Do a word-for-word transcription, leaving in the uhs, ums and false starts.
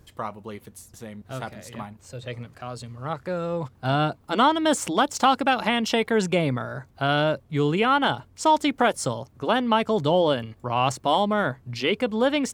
Probably, if it's the same as okay, happens to yeah. mine. So taking up Kazu Morocco. Uh, Anonymous, let's talk about Handshakers Gamer. Uh, Juliana, Salty Pretzel, Glenn Michael Dolan, Ross Palmer, Jacob Livingston.